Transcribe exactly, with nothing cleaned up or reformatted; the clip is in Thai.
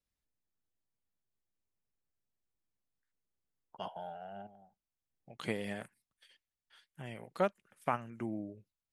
อ๋อโอเคฮะใช่ก็ฟังดู